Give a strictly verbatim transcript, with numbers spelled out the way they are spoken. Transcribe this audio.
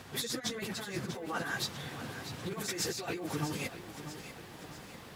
Just imagine making a tiny little ball like that. You obviously it's slightly awkward holding it.